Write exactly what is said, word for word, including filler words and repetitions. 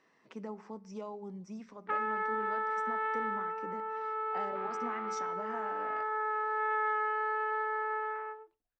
كده وفاضية ونضيفة دايمًا طول الوقت، باحس إنها بتلمع كده، آآ وأسمع إن شعبها